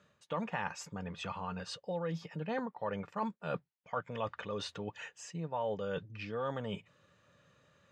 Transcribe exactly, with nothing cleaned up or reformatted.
Stormcast, my name is Johannes Ulrich, and today I'm recording from a parking lot close to Seewalde, Germany.